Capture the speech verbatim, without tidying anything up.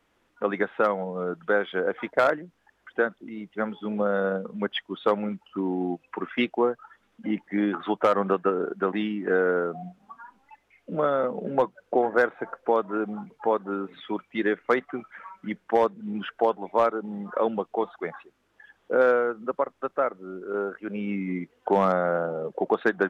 a ligação de Beja a Ficalho, portanto, e tivemos uma, uma discussão muito profícua e que resultaram da, da, dali uh, uma, uma conversa que pode, pode surtir efeito e pode, nos pode levar a uma consequência. Uh, da parte da tarde uh, reuni com, a, com o Conselho de